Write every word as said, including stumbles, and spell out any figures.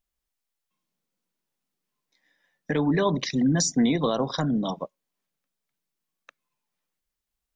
Rewleɣ deg tlemmast n yiḍ ɣer uxxam-nneɣ.